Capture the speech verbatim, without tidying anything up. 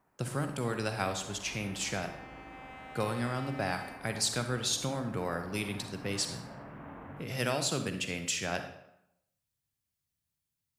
The front door to the house was chained shut. Going around the back, I discovered a storm door leading to the basement. It had also been chained shut,